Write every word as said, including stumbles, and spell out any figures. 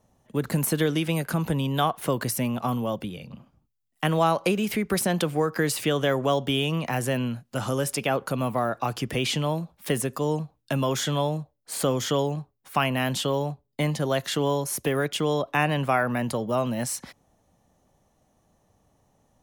would consider leaving a company not focusing on well-being. And while eighty-three percent of workers feel their well-being, as in the holistic outcome of our occupational, physical, emotional, social, financial, intellectual, spiritual, and environmental wellness,